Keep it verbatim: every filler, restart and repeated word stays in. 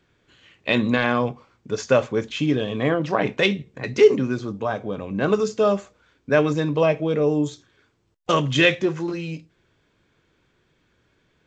And now the stuff with Cheetah, and Aaron's right. They didn't do this with Black Widow. None of the stuff that was in Black Widow's objectively